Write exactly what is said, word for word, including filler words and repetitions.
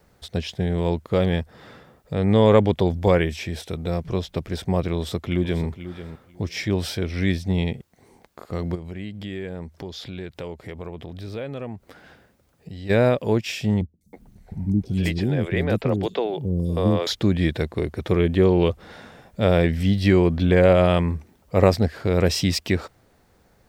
с ночными волками. Но работал в баре чисто, да, просто присматривался к людям, учился жизни. Как бы в Риге, после того, как я поработал дизайнером, я очень длительное время отработал э, в студии такой, которая делала э, видео для разных российских